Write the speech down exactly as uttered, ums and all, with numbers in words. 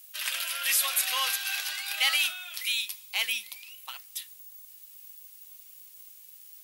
This one's called Nelly the Elephant.